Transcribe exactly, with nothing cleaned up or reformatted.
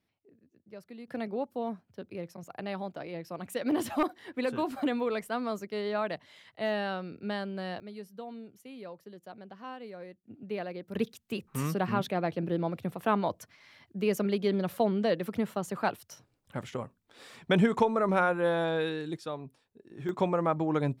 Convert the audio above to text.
Jag skulle ju kunna gå på typ Ericssons, nej jag har inte Ericsson-aktier, men alltså vill jag så. gå på den bolagsstämman så kan jag göra det. Um, men, men just de ser jag också lite så här, men det här är jag ju delägare på riktigt, mm, så det här mm. ska jag verkligen bry mig om och knuffa framåt. Det som ligger i mina fonder, det får knuffa sig självt. Jag förstår. Men hur kommer de här eh, liksom, hur kommer de här bolagen